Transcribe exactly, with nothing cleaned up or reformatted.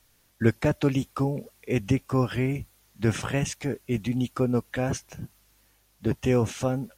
Le Catholicon est décoré de fresques et d'une iconostase de Théophane